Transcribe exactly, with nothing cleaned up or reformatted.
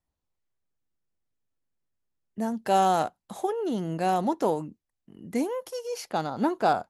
なんか、本人が元電気技師かな、なんか